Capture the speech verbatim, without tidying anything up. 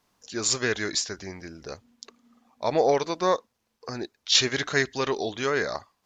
yazı veriyor istediğin dilde. Ama orada da hani çeviri kayıpları oluyor ya.